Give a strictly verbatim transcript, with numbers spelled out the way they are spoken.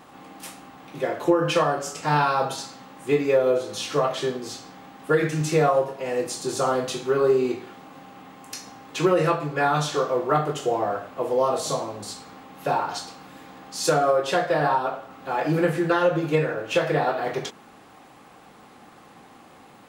You got chord charts, tabs, videos, instructions, very detailed, and it's designed to really to really help you master a repertoire of a lot of songs fast. So check that out. Uh, even if you're not a beginner, check it out at Guitar